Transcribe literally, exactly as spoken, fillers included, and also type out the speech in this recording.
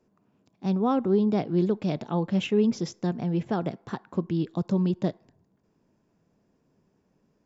And while doing that, we looked at our cashiering system and we felt that part could be automated.